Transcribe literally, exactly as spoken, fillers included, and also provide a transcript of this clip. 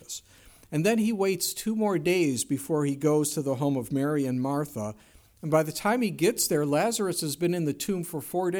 And then he waits two more days before he goes to the home of Mary and Martha. And by the time he gets there, Lazarus has been in the tomb for four